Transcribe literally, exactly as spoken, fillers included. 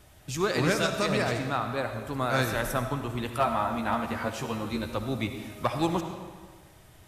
جوائل طبيعي اجتماع امبارح انتم سي عصام كنتوا في لقاء مع امين عام اتحاد شغل نور الدين الطبوبي بحضور مش